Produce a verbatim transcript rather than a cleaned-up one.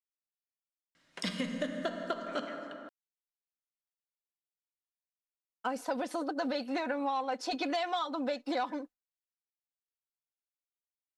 Ay sabırsızlıkla bekliyorum valla. Çekirdeğimi aldım bekliyorum.